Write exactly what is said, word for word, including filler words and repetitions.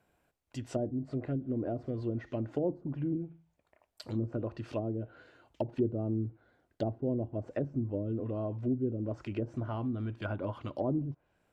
die Zeit nutzen könnten, um erstmal so entspannt vorzuglühen. Und das ist halt auch die Frage, ob wir dann davor noch was essen wollen oder wo wir dann was gegessen haben, damit wir halt auch eine ordentliche